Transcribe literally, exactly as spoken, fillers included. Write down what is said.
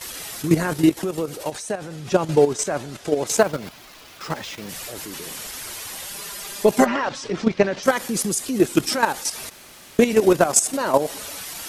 we have the equivalent of seven Jumbo seven forty-seven crashing every day. But perhaps if we can attract these mosquitoes to traps, bait it with our smell,